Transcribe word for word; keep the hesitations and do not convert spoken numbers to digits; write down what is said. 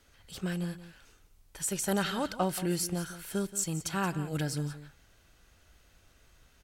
Ich meine, dass sich seine Haut auflöst nach vierzehn Tagen oder so.